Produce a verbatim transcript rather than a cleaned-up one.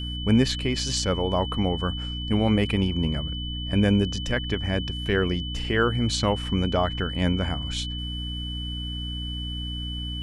When this case is settled, I'll come over and we'll make an evening of it." And then the detective had to fairly tear himself from the doctor and the house.